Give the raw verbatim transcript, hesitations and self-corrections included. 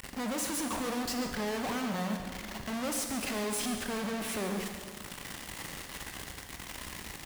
Now this was according to the prayer of Anna, and this because he prayed in faith.